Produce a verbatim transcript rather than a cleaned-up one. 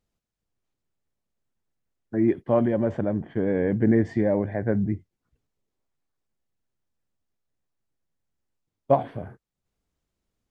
زي ايطاليا مثلا، في فينيسيا والحتت دي. تحفه.